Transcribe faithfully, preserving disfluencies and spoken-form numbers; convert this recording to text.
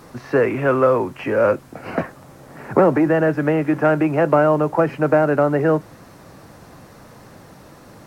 Say hello, Chuck. Well, be that as it may, a good time being had by all, no question about it, on the hill.